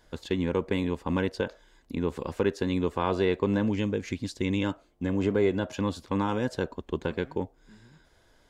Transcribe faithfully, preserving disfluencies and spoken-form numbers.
ve střední Evropě, někdo v Americe, někdo v Africe, někdo v Ázii, jako nemůžeme být všichni stejný a nemůže být jedna přenositelná věc, jako to tak jako